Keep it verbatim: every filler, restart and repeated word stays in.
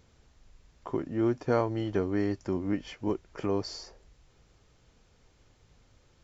could you tell me the way to Ridgewood Close